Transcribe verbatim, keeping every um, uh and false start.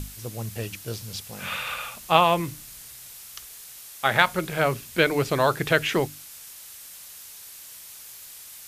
the one-page business plan? Um, I happen to have been with an architectural